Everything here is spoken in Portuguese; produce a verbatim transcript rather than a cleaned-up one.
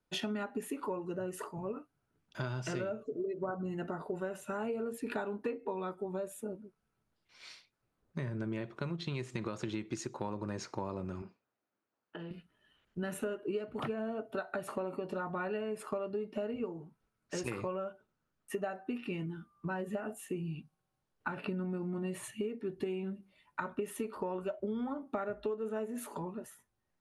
chamei a psicóloga da escola. Ah, ela sim. levou a menina para conversar e elas ficaram um tempão lá conversando. É, na minha época não tinha esse negócio de psicólogo na escola, não. É, nessa, e é porque a, a escola que eu trabalho é a escola do interior. É a escola cidade pequena. Mas é assim, aqui no meu município tem a psicóloga, uma para todas as escolas.